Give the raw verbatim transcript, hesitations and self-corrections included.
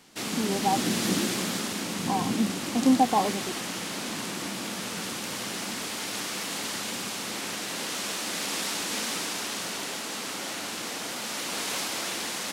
without um, I think that that was a big